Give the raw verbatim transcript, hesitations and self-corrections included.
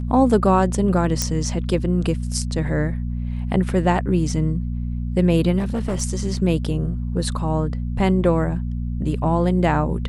All the gods and goddesses had given gifts to her, and for that reason, the maiden of Hephaestus's making was called Pandora, the All-Endowed.